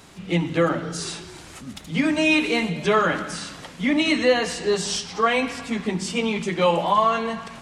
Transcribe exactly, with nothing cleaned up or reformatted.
Endurance. You need endurance. You need this, this strength to continue to go on